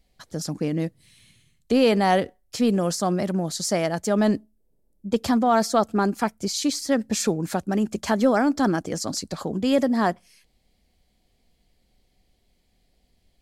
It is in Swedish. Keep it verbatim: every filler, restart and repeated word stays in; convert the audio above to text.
som sker nu. Det är när kvinnor som Hermoso säger att ja, men det kan vara så att man faktiskt kysser en person för att man inte kan göra något annat i en sån situation. Det är den här